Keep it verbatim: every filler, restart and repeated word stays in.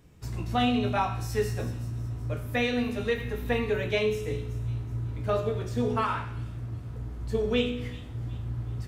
Complaining about the system, but failing to lift a finger against it because we were too high, too weak,